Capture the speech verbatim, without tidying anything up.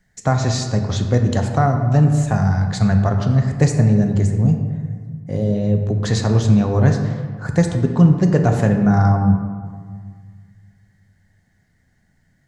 στάσεις στα είκοσι πέντε και αυτά δεν θα ξαναυπάρξουν. Χτες ήταν η ιδανική στιγμή ε, που ξεσαλώσαν οι αγορές. Χτες το bitcoin δεν καταφέρει να